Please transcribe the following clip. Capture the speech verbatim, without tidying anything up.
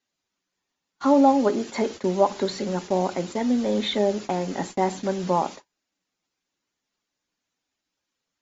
How long will it take to walk to Singapore Examinations and Assessment Board?